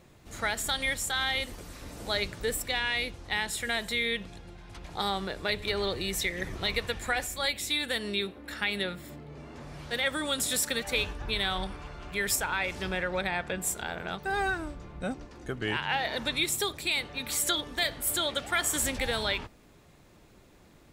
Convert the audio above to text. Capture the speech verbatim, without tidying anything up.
press on your side, like this guy, astronaut dude, um, it might be a little easier. Like if the press likes you, then you kind of, then everyone's just gonna take, you know, your side no matter what happens. I don't know. Uh, yeah, could be. Uh, but you still can't, you still, that still, the press isn't gonna like